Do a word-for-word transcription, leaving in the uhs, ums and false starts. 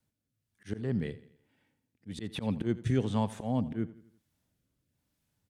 Je l'aimais. Nous étions deux purs enfants, deux